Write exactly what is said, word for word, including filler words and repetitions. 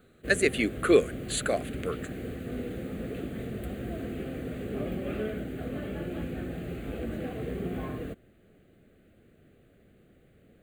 As if you could, scoffed Bertram.